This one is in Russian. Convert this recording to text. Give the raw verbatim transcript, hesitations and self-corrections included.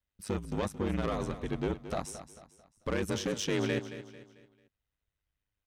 в два с половиной раза, передает ТАСС. Произошедшее является